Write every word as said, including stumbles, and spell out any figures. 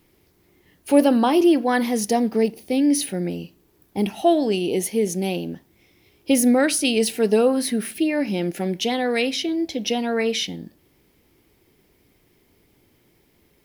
For the Mighty One has done great things for me, and holy is his name. His mercy is for those who fear him from generation to generation.